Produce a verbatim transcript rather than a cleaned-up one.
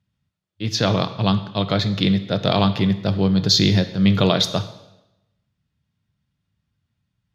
itse alan, alkaisin kiinnittää tai alan kiinnittää huomiota siihen, että minkälaista